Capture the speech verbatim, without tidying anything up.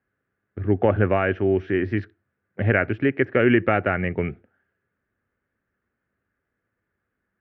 rukoilevaisuus, siis herätysliikkeet, jotka ylipäätään niin kuin